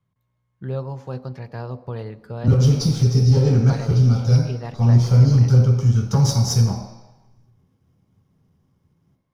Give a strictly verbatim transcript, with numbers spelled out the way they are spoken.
Luego fue contratado por el Goethe L'objectif était d'y aller le mercredi matin, quand les familles ont un peu plus de temps sans s'aimant.